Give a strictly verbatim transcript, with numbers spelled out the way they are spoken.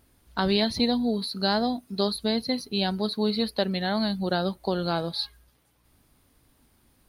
Había sido juzgado dos veces y ambos juicios terminaron en jurados colgados.